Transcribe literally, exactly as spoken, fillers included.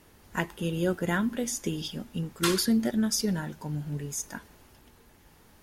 Adquirió gran prestigio, incluso internacional, como jurista.